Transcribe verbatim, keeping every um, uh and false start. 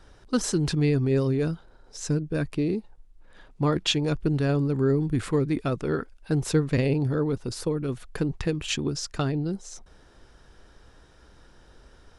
"Listen to me, Amelia," said Becky, marching up and down the room before the other and surveying her with a sort of contemptuous kindness.